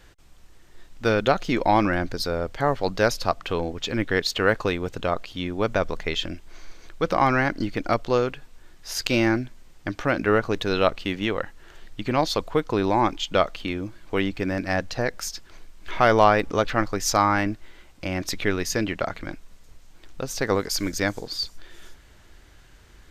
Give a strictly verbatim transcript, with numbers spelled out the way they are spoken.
The DocQ on-ramp is a powerful desktop tool which integrates directly with the DocQ web application. With the on-ramp, you can upload, scan, and print directly to the DocQ viewer. You can also quickly launch DocQ, where you can then add text, highlight, electronically sign, and securely send your document. Let's take a look at some examples.